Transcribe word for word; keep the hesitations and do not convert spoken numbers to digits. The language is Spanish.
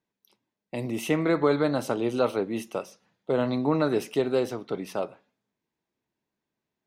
En diciembre vuelven a salir las revistas, pero ninguna de izquierda es autorizada.